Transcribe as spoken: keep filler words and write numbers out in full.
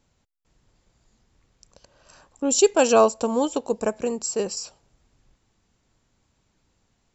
включи пожалуйста музыку про принцесс